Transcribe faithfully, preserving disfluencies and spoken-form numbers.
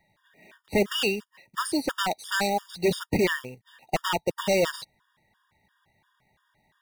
To me, this is about science disappearing, about the chaos